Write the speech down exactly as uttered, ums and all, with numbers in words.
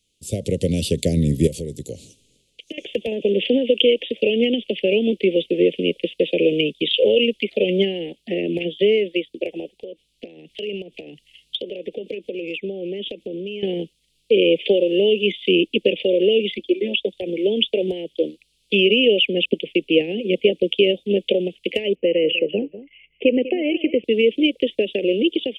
θα έπρεπε να είχε κάνει διαφορετικό? Εντάξει, παρακολουθούμε εδώ και έξι χρόνια ένα σταθερό μοτίβο στη Διεθνή της Θεσσαλονίκης. Όλη τη χρονιά ε, μαζεύει στην πραγματικότητα χρήματα στον κρατικό προϋπολογισμό μέσα από μια ε, φορολόγηση, υπερφορολόγηση κυρίως των χαμηλών στρωμάτων, κυρίως μέσω του ΦΠΑ, γιατί από εκεί έχουμε τρομακτικά υπερέσοδα. Και μετά έρχεται στη Διεθνή της Θεσσαλονίκης αυτό